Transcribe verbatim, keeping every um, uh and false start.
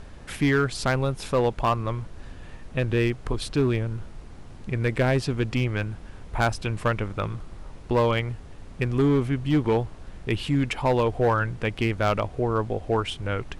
Fear, silence fell upon them, and a postilion, in the guise of a demon, passed in front of them, blowing, in lieu of a bugle, a huge hollow horn that gave out a horrible hoarse note.